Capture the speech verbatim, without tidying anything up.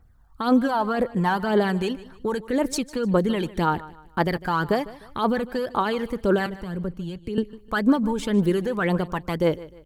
அங்கு அவர் நாகாலாந்தில் ஒரு கிளர்ச்சிக்கு பதிலளித்தார். அதற்காக அவருக்கு ஆயிரத்து தொள்ளாயிரத்து அறுபத்தி எட்டில் பத்ம பூஷன் விருது வழங்கப்பட்டது.